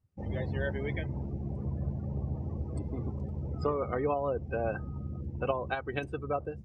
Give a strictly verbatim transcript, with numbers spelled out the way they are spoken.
You guys here every weekend? So, are you all at, uh, at all apprehensive about this?